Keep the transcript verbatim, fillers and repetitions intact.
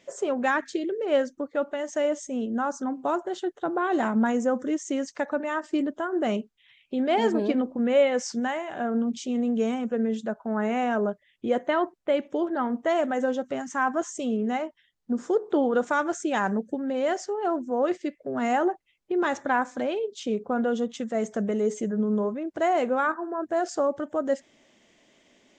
Assim, o gatilho mesmo, porque eu pensei assim, nossa, não posso deixar de trabalhar, mas eu preciso ficar com a minha filha também. E mesmo que Uhum. no começo, né, eu não tinha ninguém para me ajudar com ela, e até eu optei por não ter, mas eu já pensava assim, né, no futuro. Eu falava assim, ah, no começo eu vou e fico com ela, e mais para frente, quando eu já estiver estabelecida no novo emprego, eu arrumo uma pessoa para poder